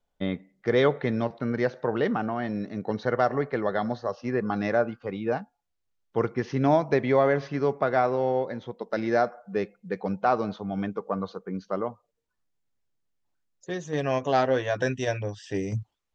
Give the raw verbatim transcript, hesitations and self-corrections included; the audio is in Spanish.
eh, creo que no tendrías problema, ¿no? En, en conservarlo y que lo hagamos así de manera diferida, porque si no, debió haber sido pagado en su totalidad de, de contado en su momento cuando se te instaló. Sí, sí, no, claro, ya te entiendo, sí.